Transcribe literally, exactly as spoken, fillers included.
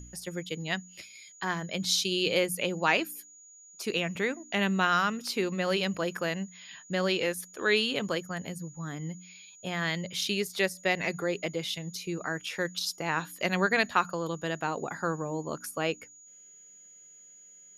of Virginia. Um, and she is a wife to Andrew and a mom to Millie and Blakelyn. Millie is three and Blakelyn is one. And she's just been a great addition to our church staff. And we're going to talk a little bit about what her role looks like.